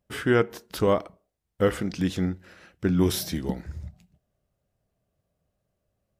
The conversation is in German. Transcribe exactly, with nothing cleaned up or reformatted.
führt zur öffentlichen Belustigung.